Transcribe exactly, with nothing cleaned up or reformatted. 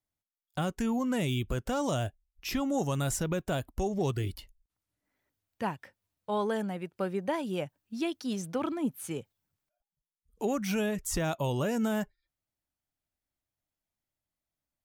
А ти у неї питала, чому вона себе так поводить? Так, Олена відповідає якісь дурниці. Отже, ця Олена